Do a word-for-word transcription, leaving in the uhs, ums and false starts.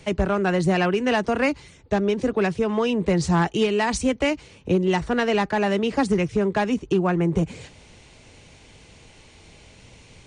Hiperronda desde Alaurín de la Torre, también circulación muy intensa. Y en la A siete, en la zona de la Cala de Mijas, dirección Cádiz, igualmente.